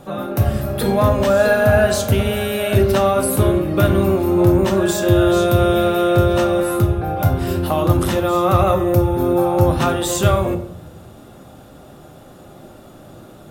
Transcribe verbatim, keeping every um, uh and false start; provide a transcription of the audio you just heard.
تو هم عشقی تا صبح بنوشه، حالم خراب و هر شو